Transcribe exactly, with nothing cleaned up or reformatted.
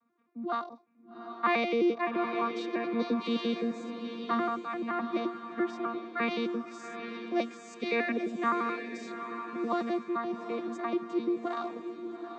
Well, I I don't watch the movies. Um, I'm not big person race. Like, scared is not one of my things I do well.